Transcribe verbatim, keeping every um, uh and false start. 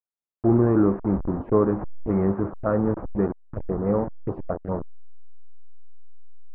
uno de los impulsores en esos años del Ateneo Español.